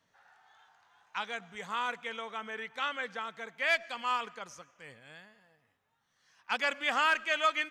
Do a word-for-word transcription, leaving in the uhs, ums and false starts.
अगर बिहार के लोग अमेरिका में जाकर के कमाल कर सकते हैं, अगर बिहार के लोग